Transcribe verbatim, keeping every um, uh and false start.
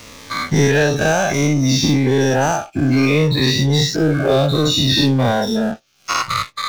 in realtà egli si rivelerà l'uniente sinistro del grosso City Maria.